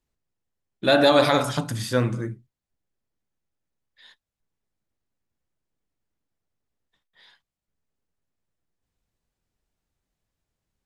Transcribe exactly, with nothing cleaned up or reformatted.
لا، دي اول حاجه بتتحط في الشنطه دي.